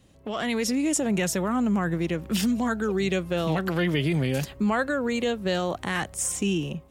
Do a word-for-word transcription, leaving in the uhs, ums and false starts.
Well, anyways, if you guys haven't guessed it, we're on to Margarita, Margaritaville. Margaritaville. Margaritaville at sea.